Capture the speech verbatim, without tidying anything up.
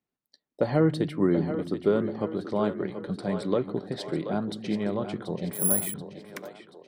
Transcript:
The Heritage Room of the Bern Public Library contains local history and genealogical information.